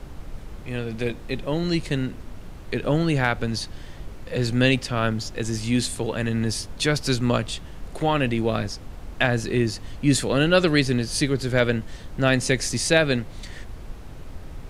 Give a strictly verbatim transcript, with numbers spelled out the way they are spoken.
You know, that it only can, it only happens as many times as is useful, and in as just as much quantity-wise as is useful. And another reason is Secrets of Heaven nine sixty-seven